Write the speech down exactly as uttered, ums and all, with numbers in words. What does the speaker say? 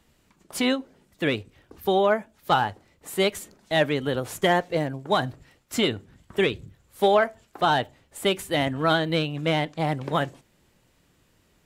two, three, four, five, six, every little step, and one, two, three, four, five, six, and running man, and one,